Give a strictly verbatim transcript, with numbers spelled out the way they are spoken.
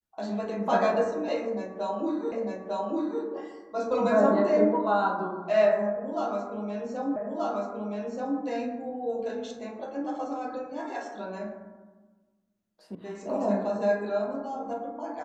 A gente vai ter que pagar Então desse mês, né, então né, então mas pelo menos é Vai um vir tempo acumulado. é, vai acumular, mas pelo menos é um acumular, mas pelo menos é um tempo que a gente tem pra tentar fazer uma graninha extra, né. Sim. E aí se consegue É. fazer a grana, dá dá pra pagar.